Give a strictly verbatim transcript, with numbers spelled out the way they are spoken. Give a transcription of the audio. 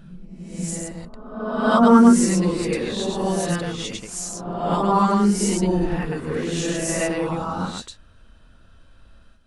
he said. One single tear falls down your cheeks. One single pang of grief shall set your heart.